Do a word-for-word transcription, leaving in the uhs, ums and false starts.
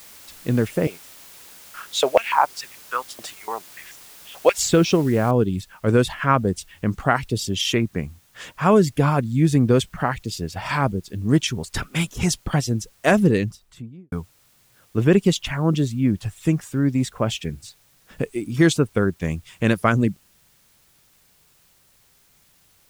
in their faith. So what habits have you built into your life? What social realities are those habits and practices shaping? How is God using those practices, habits, and rituals to make his presence evident to you? Leviticus challenges you to think through these questions. Here's the third thing, and it finally